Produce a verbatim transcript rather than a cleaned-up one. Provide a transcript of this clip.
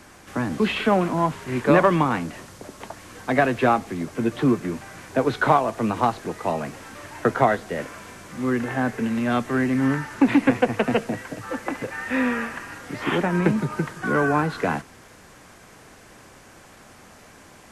Friends. Who's showing off, Rico? Never mind. I got a job for you, for the two of you. That was Carla from the hospital calling. Her car's dead. Where did it happen? In the operating room? You see what I mean? You're a wise guy.